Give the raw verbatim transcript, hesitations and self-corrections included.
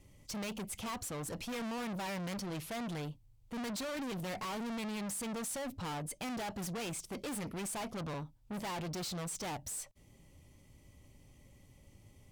To make its capsules appear more environmentally friendly, the majority of their aluminum single-serve pods end up as waste that isn't recyclable, without additional steps.